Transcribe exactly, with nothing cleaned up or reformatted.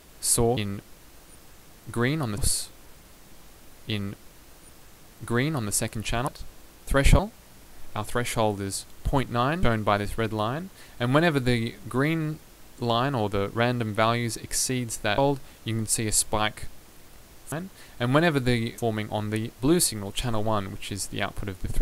saw in green on the in green on the second channel. Threshold, our threshold is zero point nine, shown by this red line, and whenever the green line or the random values exceeds that threshold, you can see a spike. And whenever the forming on the blue signal, channel one, which is the output of the threshold.